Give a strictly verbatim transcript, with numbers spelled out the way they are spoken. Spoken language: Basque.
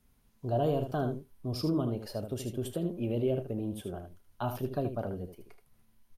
Garai hartan, musulmanek sartu zituzten Iberiar penintsulan, Afrika iparraldetik.